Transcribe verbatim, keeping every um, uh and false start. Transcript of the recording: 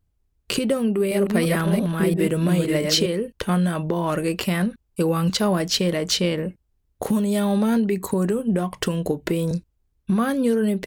Ki dong dwero pa yamo ma ibedo mail acel ton aboro keken i wang cawa acel acel kun yamo man bikodo dok tung kupiny. Man nyuto ni